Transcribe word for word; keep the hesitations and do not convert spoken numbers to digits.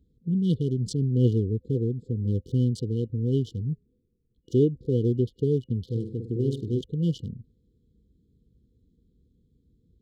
and they had in some measure recovered from their trance of admiration, Job Porter discharged himself with the rest of his commission.